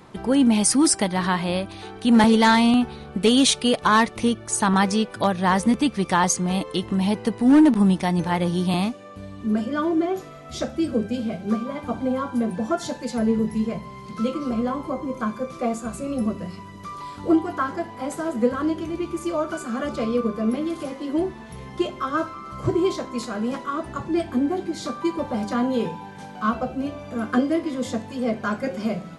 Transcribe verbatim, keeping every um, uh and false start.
कोई महसूस कर रहा है कि महिलाएं देश के आर्थिक, सामाजिक और राजनीतिक विकास में एक महत्वपूर्ण भूमिका निभा रही हैं। महिलाओं में शक्ति होती है, महिलाएं अपने आप में बहुत शक्तिशाली होती है, लेकिन महिलाओं को अपनी ताकत का एहसास ही नहीं होता है। उनको ताकत एहसास दिलाने के लिए भी किसी और का सहारा चाहिए होता है। मैं ये कहती हूँ कि आप खुद ही शक्तिशाली हैं। आप अपने अंदर की शक्ति को पहचानिए। आप अपने अंदर की जो शक्ति है, ताकत है,